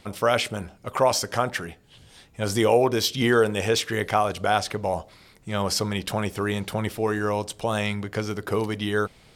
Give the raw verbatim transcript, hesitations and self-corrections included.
freshmen across the country. It was the oldest year in the history of college basketball, you know, with so many twenty-three and twenty-four year olds playing because of the COVID year.